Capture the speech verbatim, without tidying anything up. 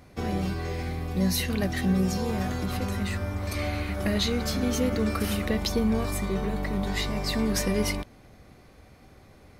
Et bien sûr, l'après-midi, euh, il fait très chaud. Euh, J'ai utilisé donc du papier noir, c'est des blocs de chez Action, vous savez,